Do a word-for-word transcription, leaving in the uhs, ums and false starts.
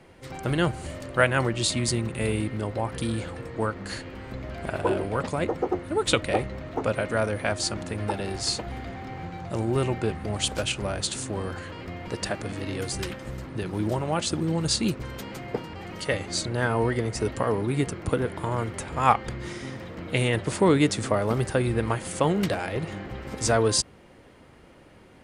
let me know. Right now we're just using a Milwaukee work uh, work light. It works okay, but I'd rather have something that is a little bit more specialized for the type of videos that, that we want to watch, that we want to see. Okay, so now we're getting to the part where we get to put it on top. And before we get too far, let me tell you that my phone died as I was